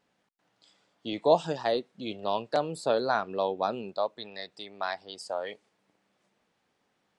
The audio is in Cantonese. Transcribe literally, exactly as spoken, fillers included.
如果佢喺元朗金水南路搵唔到便利店買汽水